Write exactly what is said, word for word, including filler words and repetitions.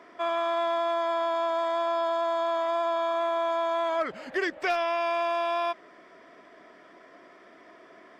¡Grita!